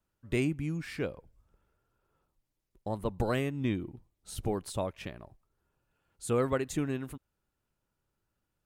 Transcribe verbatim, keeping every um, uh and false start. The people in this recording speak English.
debut show on the brand new Sports Talk channel. So everybody tune in from